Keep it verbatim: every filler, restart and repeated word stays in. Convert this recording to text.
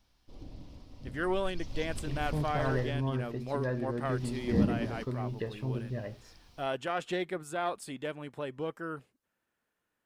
If you're willing to dance in that fire again, you know, more more power to you, but I, I probably wouldn't. Uh, Josh Jacobs is out, so you definitely play Booker.